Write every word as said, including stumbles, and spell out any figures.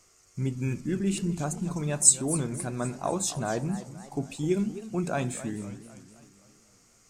Mit den üblichen Tastenkombinationen kann man ausschneiden, kopieren und einfügen.